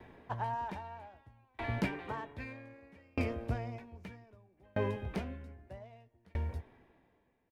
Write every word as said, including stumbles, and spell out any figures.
My dirty things in a woven bag.